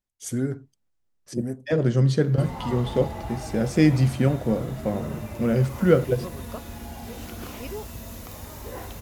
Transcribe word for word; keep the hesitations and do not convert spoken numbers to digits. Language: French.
C'est c'est met- L'air de Jean-Michel Bach qui en sortent et c'est assez édifiant, quoi. Enfin, on n'arrive plus à placer.